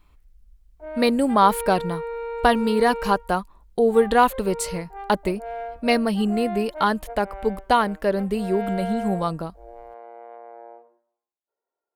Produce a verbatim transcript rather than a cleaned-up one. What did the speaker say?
ਮੈਨੂੰ ਮਾਫ਼ ਕਰਨਾ, ਪਰ ਮੇਰਾ ਖਾਤਾ ਓਵਰਡ੍ਰਾਫਟ ਵਿੱਚ ਹੈ ਅਤੇ ਮੈਂ ਮਹੀਨੇ ਦੇ ਅੰਤ ਤੱਕ ਭੁਗਤਾਨ ਕਰਨ ਦੇ ਯੋਗ ਨਹੀਂ ਹੋਵਾਂਗਾ।